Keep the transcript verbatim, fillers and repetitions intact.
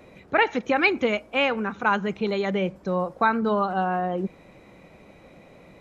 Però effettivamente è una frase che lei ha detto quando... Uh,